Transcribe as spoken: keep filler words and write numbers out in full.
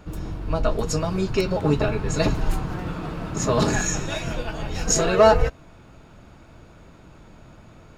またおつまみ系も置いてあるんですね。そうそれは